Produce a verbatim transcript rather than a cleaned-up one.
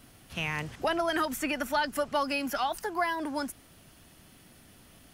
can. Gwendolyn hopes to get the flag football games off the ground once